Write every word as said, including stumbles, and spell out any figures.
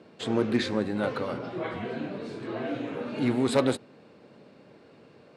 Мы дышим одинаково. И с одной стороны